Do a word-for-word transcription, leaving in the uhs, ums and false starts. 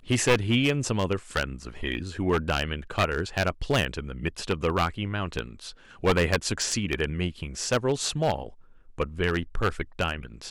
He said he and some other friends of his, who were diamond cutters, had a plant in the midst of the Rocky Mountains, where they had succeeded in making several small but very perfect diamonds.